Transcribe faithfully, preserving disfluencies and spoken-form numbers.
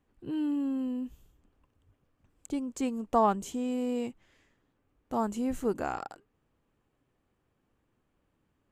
อืมจริงๆตอนที่ตอนที่ฝึกอะ